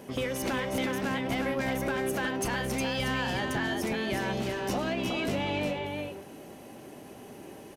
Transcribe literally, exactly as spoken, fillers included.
Here spot, there spot, everywhere spot, spot, Tazria, Tazria, oy vey.